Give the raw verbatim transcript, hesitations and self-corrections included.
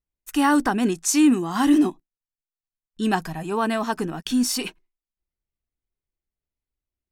付き合うためにチームはあるの。今から弱音を吐くのは禁止。